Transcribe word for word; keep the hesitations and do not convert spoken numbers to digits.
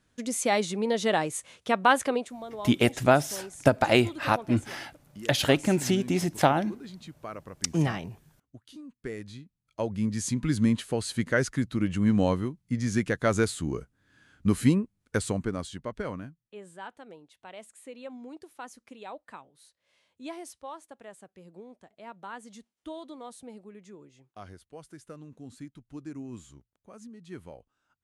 judiciais de Minas Gerais, que é basicamente um manual die etwas dabei hatten. Erschrecken Sie diese Zahlen? Nein. O que impede alguém de simplesmente falsificar a escritura de um imóvel e dizer que a casa é sua? No fim, é só um pedaço de papel, né? Exatamente. Parece que seria muito fácil criar o caos. E a resposta para essa pergunta é a base de todo o nosso mergulho de hoje. A resposta está num conceito poderoso, quase medieval.